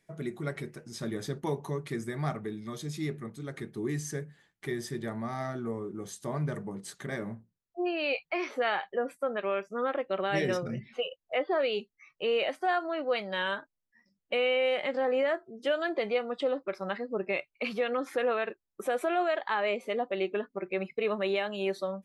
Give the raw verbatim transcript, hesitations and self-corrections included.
película que t- salió hace poco, que es de Marvel, no sé si de pronto es la que tuviste, que se llama lo- Los Thunderbolts, creo. Sí, esa, los Thunderbolts, no me recordaba el Esa. nombre. Sí, esa vi. Eh, estaba muy buena. Eh, en realidad, yo no entendía mucho los personajes porque yo no suelo ver, o sea, suelo ver a veces las películas porque mis primos me llevan y ellos son